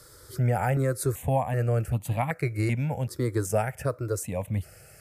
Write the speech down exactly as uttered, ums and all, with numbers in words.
mir ein Jahr zuvor einen neuen Vertrag gegeben und mir gesagt hatten, dass sie auf mich